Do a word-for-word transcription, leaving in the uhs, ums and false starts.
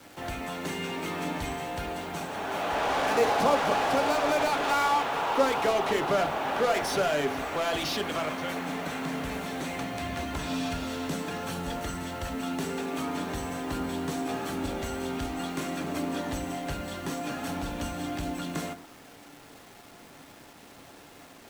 Pogba to level it up now. Great goalkeeper, great save. Well, he shouldn't have had a turn.